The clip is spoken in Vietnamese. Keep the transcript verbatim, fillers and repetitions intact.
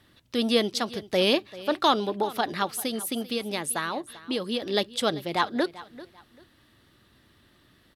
Tuy nhiên, trong thực tế, vẫn còn một bộ phận học sinh, sinh viên nhà giáo biểu hiện lệch chuẩn về đạo đức.